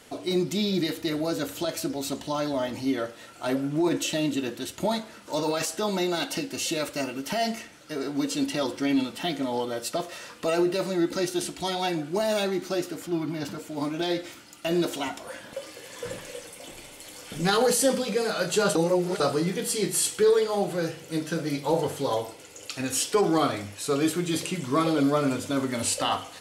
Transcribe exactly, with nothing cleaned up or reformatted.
Indeed, if there was a flexible supply line here, I would change it at this point, although I still may not take the shaft out of the tank, which entails draining the tank and all of that stuff, but I would definitely replace the supply line when I replace the Fluidmaster four hundred A and the flapper. Now we're simply going to adjust a little level. You can see it's spilling over into the overflow, and it's still running, so this would just keep running and running. It's never going to stop.